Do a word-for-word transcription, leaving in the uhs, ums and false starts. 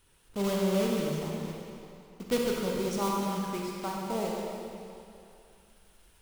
But when the lady is angry, the difficulty is often increased by fold.